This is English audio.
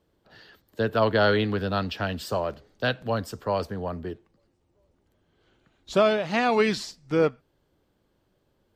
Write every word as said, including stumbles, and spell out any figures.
that they'll go in with an unchanged side. That won't surprise me one bit. So how is the